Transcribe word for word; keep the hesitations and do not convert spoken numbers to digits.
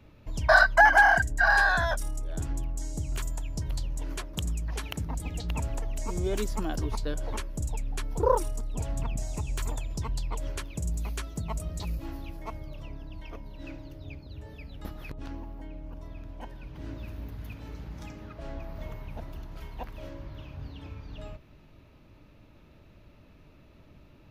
Very smart rooster.